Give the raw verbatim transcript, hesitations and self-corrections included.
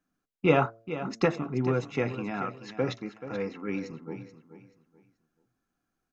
Yeah, it's definitely worth checking out, especially if the pay is reasonable.